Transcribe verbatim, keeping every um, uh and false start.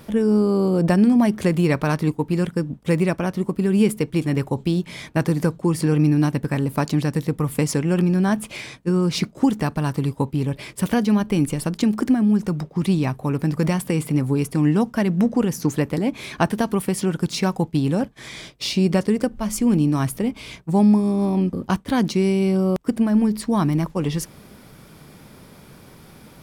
dar nu numai clădirea Palatului Copiilor, că clădirea Palatului Copiilor este plină de copii, datorită cursurilor minunate pe care le facem și datorită profesorilor minunați, și curtea Palatului Copiilor. Să atragem atenția, să aducem cât mai multă bucurie acolo, pentru că de asta este nevoie. Este un loc care bucură sufletele, atât a profesorilor cât și a copiilor, și datorită pasiunii noastre vom atrage cât mai mulți oameni acolo.